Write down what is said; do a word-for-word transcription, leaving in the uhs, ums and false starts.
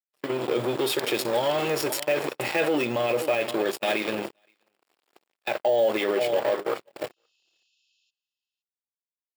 through a Google search, as long as it's hev- heavily modified to where it's not even at all the original artwork.